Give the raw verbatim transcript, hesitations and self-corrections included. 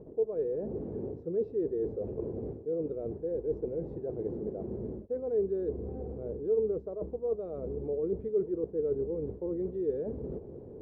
포바의 스매시에 대해서 여러분들한테 레슨을 시작하겠습니다. 최근에 이제 여러분들 사라포바가 뭐 올림픽을 비롯해 가지고 이제 프로 경기에